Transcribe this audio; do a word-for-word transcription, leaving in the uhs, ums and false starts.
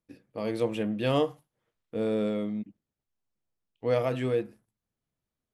Par exemple, j'aime bien. Euh, ouais, Radiohead.